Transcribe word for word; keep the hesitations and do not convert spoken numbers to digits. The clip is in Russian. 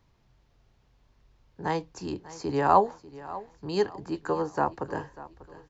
найти сериал мир дикого запада